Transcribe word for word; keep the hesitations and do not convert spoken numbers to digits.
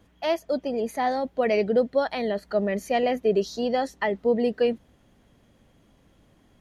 Es utilizado por el grupo en los comerciales dirigidos al público infantil.